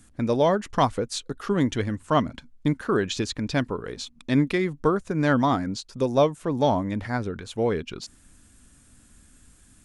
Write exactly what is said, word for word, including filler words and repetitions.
and the large profits accruing to him from it encouraged his contemporaries, and gave birth in their minds to the love for long and hazardous voyages.